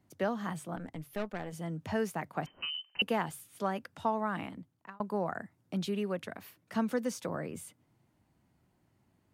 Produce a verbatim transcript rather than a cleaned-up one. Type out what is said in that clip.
Bill Haslam and Phil Bredesen posed that question. Guests like Paul Ryan, Al Gore, and Judy Woodruff come for the stories